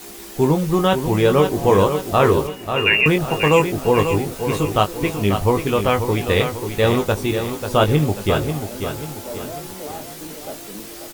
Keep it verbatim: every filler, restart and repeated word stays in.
কুৰুমব্ৰুনাড পৰিয়ালৰ ওপৰত আৰু হৰিণসকলৰ ওপৰতো কিছু তাত্ত্বিক নিৰ্ভৰশীলতাৰ সৈতে তেওঁলোক আছিল স্বাধীন মুক্তিয়ান।